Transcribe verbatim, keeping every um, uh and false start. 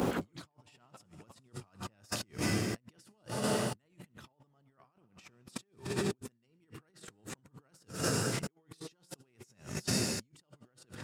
Call the shots on what's in your podcast queue. And guess what? Now you can call them on your auto insurance too with the Name Your Price tool from Progressive. It works just the way it sounds. You tell Progressive